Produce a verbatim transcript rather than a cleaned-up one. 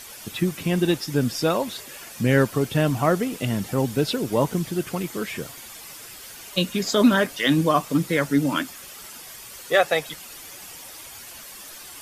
The two candidates themselves, Mayor Pro Tem Harvey and Harold Visser, welcome to the twenty-first Show. Thank you so much, and welcome to everyone. Yeah, thank you.